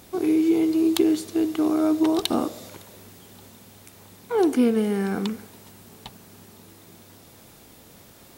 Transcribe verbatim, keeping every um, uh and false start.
Isn't he just adorable? Oh, look at him.